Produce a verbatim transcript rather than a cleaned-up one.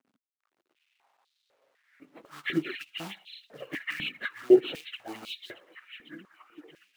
Включить видео с две тысячи двадцать двенадцать.